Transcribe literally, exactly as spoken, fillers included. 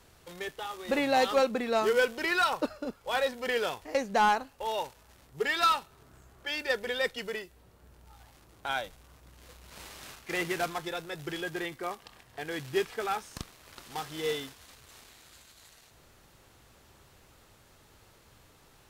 Brilla, ik wil Brilla. Je wil Brilla? Waar is Brilla? Hij is daar. Oh, Brilla. Pide, Brilla kibri. Ai. Krijg je dat, mag je dat met Brilla drinken. En uit dit glas mag jij